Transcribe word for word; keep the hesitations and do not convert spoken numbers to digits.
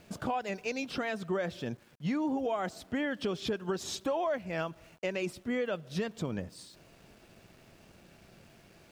caught in any transgression, you who are spiritual should restore him in a spirit of gentleness.